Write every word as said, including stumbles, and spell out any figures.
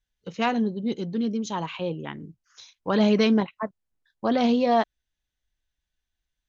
فعلًا الدنيا الدنيا دي مش على حال يعني، ولا هي دايمًا لحد ولا هي